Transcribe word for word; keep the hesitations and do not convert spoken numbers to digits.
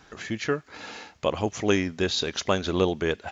future. But hopefully this explains a little bit